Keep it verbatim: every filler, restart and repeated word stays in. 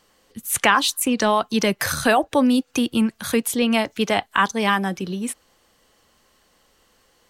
Das Gast sind hier in der Körpermitte in Kützlingen bei der Adriana Di Lis.